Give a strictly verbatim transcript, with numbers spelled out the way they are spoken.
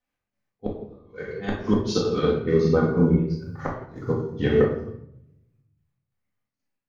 Although a careful observer feels both convenient and practical for geographers.